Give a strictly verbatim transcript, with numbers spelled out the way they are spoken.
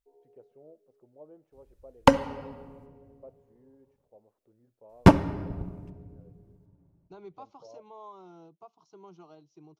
explication, parce que moi-même, tu vois, j'ai pas les pas dessus, tu trouves ma photo nulle part. Non, mais pas forcément, euh, pas forcément genre elle s'est montrée.